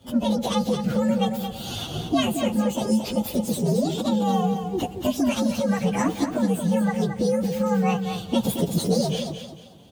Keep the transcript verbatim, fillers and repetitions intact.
Ik ben ik eigenlijk begonnen met ja, een soort museum met frietjes meer. En uh, dat ging er eigenlijk heel makkelijk af. Ik kon dus heel makkelijk beelden vormen met de frietjes meer.